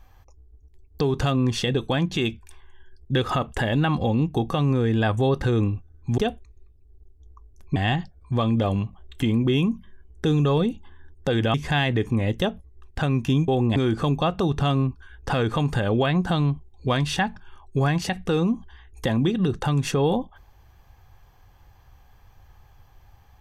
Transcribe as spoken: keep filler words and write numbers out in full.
Tu thân sẽ được quán triệt, được hợp thể năm uẩn của con người là vô thường, vô chấp, ngã, vận động, chuyển biến, tương đối, từ đó khai được ngã chấp, thân kiến vô ngã. Người không có tu thân, thời không thể quán thân, quán sắc, quán sắc tướng, chẳng biết được thân số.